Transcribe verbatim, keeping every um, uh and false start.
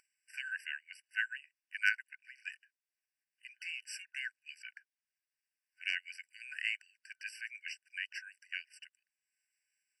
The thoroughfare was very inadequately lit. Indeed, so dark was it, that I was unable to distinguish the nature of the obstacle.